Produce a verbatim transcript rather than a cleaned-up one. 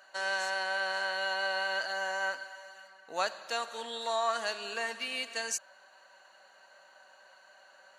واتقوا الله الذي تسألون